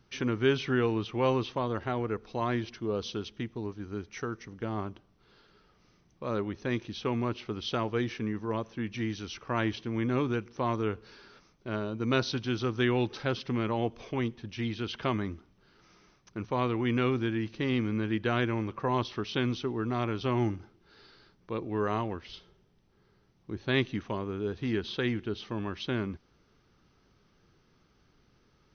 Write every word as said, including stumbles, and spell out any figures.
of Israel, as well as, Father, how it applies to us as people of the Church of God. Father, we thank you so much for the salvation you've wrought through Jesus Christ. And we know that, Father, uh, the messages of the Old Testament all point to Jesus coming. And Father, we know that he came and that he died on the cross for sins that were not his own, but were ours. We thank you, Father, that he has saved us from our sin.